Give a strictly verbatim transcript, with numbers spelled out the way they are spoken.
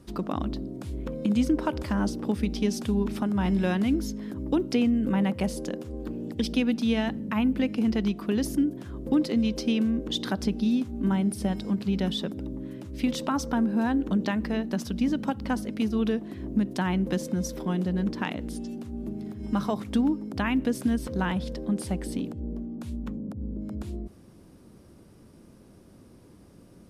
aufgebaut. In diesem Podcast profitierst du von meinen Learnings und denen meiner Gäste. Ich gebe dir Einblicke hinter die Kulissen und in die Themen Strategie, Mindset und Leadership. Viel Spaß beim Hören und danke, dass du diese Podcast-Episode mit deinen Business-Freundinnen teilst. Mach auch du dein Business leicht und sexy.